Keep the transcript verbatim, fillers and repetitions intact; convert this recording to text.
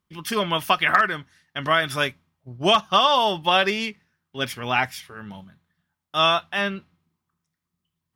people too. I'm gonna fucking hurt him. And Brian's like, whoa, buddy. Let's relax for a moment. Uh, and